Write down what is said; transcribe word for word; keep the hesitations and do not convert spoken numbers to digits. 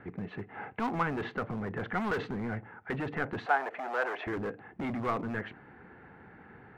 And they say, don't mind this stuff on my desk. I'm listening. I, I just have to sign a few letters here that need to go out in the next